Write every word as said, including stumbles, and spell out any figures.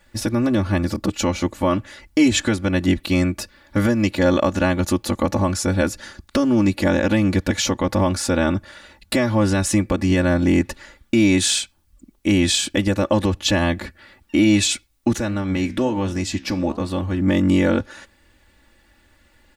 Ezeknek nagyon hányatott sorsuk van, és közben egyébként venni kell a drága cuccokat a hangszerhez, tanulni kell rengeteg sokat a hangszeren, kell hozzá színpadi jelenlét, és, és egyáltalán adottság, és utána még dolgozni is egy csomót azon, hogy menjél